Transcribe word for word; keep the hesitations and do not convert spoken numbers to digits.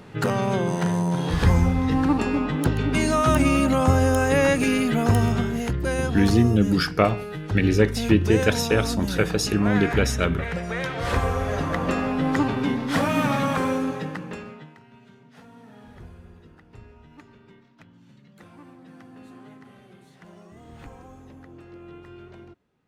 Go home. L'usine ne bouge pas, mais les activités tertiaires sont très facilement déplaçables.